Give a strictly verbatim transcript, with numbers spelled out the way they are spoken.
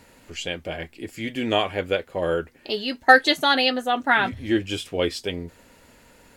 percent back. If you do not have that card... And you purchase on Amazon Prime. You're just wasting